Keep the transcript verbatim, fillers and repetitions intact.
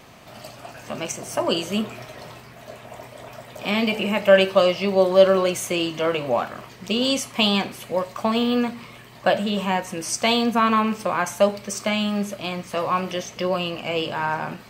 So it makes it so easy. And if you have dirty clothes, you will literally see dirty water. These pants were clean, but he had some stains on them, so I soaked the stains, and so I'm just doing a uh,